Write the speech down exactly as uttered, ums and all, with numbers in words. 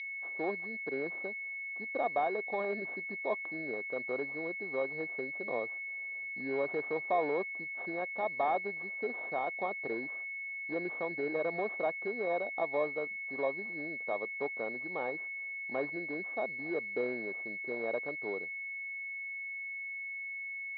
assessor de imprensa que trabalha com a M C Pipoquinha, cantora de um episódio recente nosso. E o assessor falou que tinha acabado de fechar com a Trace. E a missão dele era mostrar quem era a voz da, de Lovezinho, que estava tocando demais, mas ninguém sabia bem assim, quem era a cantora.